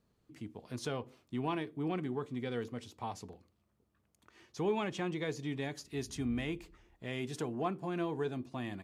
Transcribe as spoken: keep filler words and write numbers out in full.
people. And so you want to, we want to be working together as much as possible. So what we want to challenge you guys to do next is to make a just a one point oh rhythm plan.